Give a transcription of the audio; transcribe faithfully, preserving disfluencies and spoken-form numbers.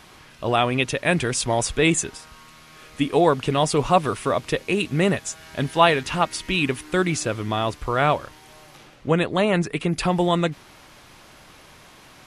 allowing it to enter small spaces. The orb can also hover for up to eight minutes and fly at a top speed of thirty-seven miles per hour. When it lands, it can tumble on the